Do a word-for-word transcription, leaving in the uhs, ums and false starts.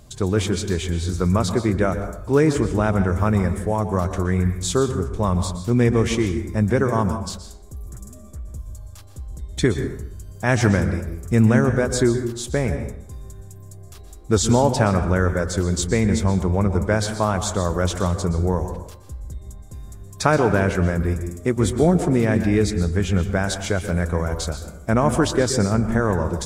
Delicious dishes is the Muscovy duck, glazed with lavender honey and foie gras terrine, served with plums, umeboshi, and bitter almonds. two. Azurmendi, in Larabetzu, Spain. The small town of Larabetzu in Spain is home to one of the best five-star restaurants in the world. Titled Azurmendi, it was born from the ideas and the vision of Basque chef Eneko Exa, and offers guests an unparalleled experience.